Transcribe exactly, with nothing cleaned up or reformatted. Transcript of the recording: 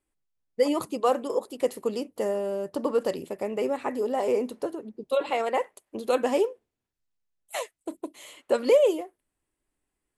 زي اختي برضو، اختي كانت في كليه آه، طب بيطري، فكان دايما حد يقول لها ايه، انتوا بتوع انتوا بتوع الحيوانات، انتوا بتوع البهايم. طب ليه؟